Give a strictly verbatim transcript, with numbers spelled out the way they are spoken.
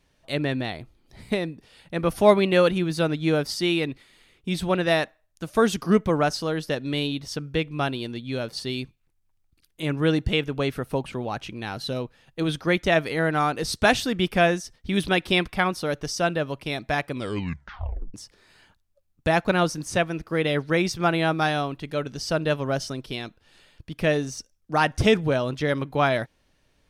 M M A. And and before we knew it, he was on the U F C, and he's one of that, the first group of wrestlers that made some big money in the U F C and really paved the way for folks we're watching now. So it was great to have Aaron on, especially because he was my camp counselor at the Sun Devil camp back in the early twenties. Back when I was in seventh grade, I raised money on my own to go to the Sun Devil Wrestling Camp because Rod Tidwell and Jerry Maguire